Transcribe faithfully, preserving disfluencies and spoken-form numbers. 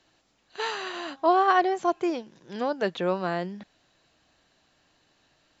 !wah! I damn salty you know the Jerome one